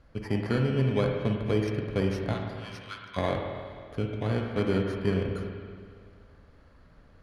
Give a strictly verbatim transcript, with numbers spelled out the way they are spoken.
With your journeyman went from place to place after his car to acquire further experience.